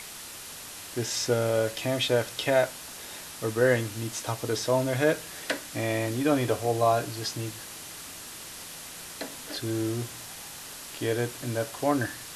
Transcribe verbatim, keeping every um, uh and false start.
this uh, camshaft cap or bearing meets top of the cylinder head, and you don't need a whole lot, you just need to get it in that corner.